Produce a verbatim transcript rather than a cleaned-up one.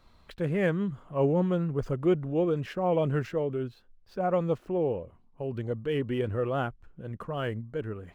Next to him, a woman with a good woolen shawl on her shoulders sat on the floor, holding a baby in her lap and crying bitterly.